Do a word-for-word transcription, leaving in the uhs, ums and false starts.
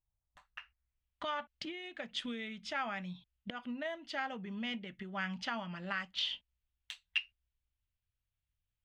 Kot tye ka cwer i cawani dok nen calo obimede pi wang cawa malac.